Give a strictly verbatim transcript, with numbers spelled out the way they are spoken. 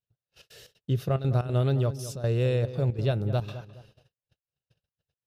if라는 단어는 역사에 허용되지 않는다.